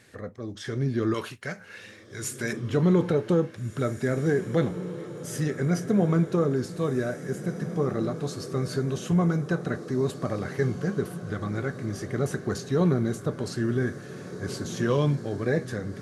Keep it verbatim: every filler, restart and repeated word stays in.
reproducción ideológica, este, yo me lo trato de plantear de, bueno, si en este momento de la historia este tipo de relatos están siendo sumamente atractivos para la gente, de, de manera que ni siquiera se cuestionan esta posible escisión o brecha entre